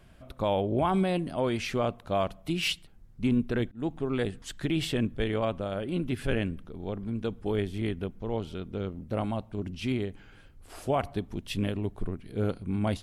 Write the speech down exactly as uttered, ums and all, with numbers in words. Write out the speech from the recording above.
Ca oameni au ieșuat ca artiști dintre lucrurile scrise în perioada, indiferent că vorbim de poezie, de proză, de dramaturgie, foarte puține lucruri mai